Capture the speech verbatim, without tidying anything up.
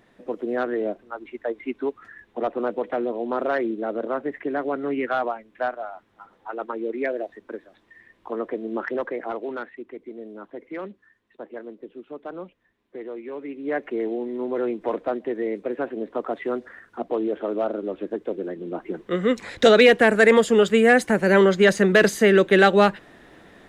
oportunidad de hacer una visita in situ por la zona de Portal de Gomarra y la verdad es que el agua no llegaba a entrar a, a, a la mayoría de las empresas, con lo que me imagino que algunas sí que tienen afección, especialmente sus sótanos, pero yo diría que un número importante de empresas en esta ocasión ha podido salvar los efectos de la inundación. Uh-huh. Todavía tardaremos unos días, tardará unos días en verse lo que el agua